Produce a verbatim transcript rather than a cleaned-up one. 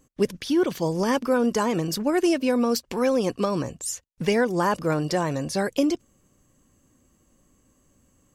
with beautiful lab-grown diamonds worthy of your most brilliant moments. Their lab-grown diamonds are independent.